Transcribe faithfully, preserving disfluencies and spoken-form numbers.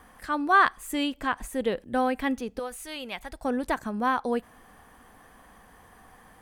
คำว่าซุยคะสึรุโดยคันจิตัวซุยเนี่ยถ้าทุกคนรู้จักคำว่าโอย